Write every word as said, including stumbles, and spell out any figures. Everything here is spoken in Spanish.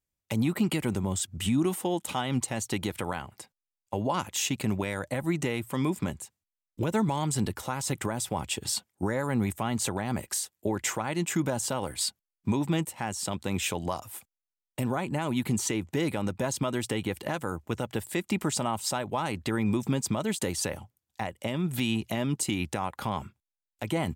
And you can get her the most beautiful, time-tested gift around. A watch she can wear every day for movement. Whether mom's into classic dress watches, rare and refined ceramics, or tried-and-true bestsellers, Movement has something she'll love. And right now, you can save big on the best Mother's Day gift ever with up to fifty percent off site-wide during Movement's Mother's Day sale at M V M T dot com. Again,